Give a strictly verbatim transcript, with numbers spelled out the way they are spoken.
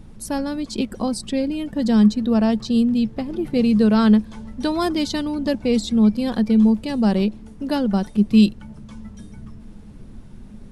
ਸਾਲਾਂ ਵਿੱਚ ਇੱਕ ਆਸਟ੍ਰੇਲੀਅਨ ਖਜ਼ਾਨਚੀ ਦੁਆਰਾ ਚੀਨ ਦੀ ਪਹਿਲੀ ਫੇਰੀ ਦੌਰਾਨ ਦੋਵਾਂ ਦੇਸ਼ਾਂ ਨੂੰ ਦਰਪੇਸ਼ ਚੁਣੌਤੀਆਂ ਅਤੇ ਮੌਕਿਆਂ ਬਾਰੇ ਗੱਲਬਾਤ ਕੀਤੀ।